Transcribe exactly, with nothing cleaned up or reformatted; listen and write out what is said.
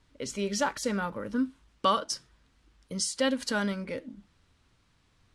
It's the exact same algorithm, but instead of turning it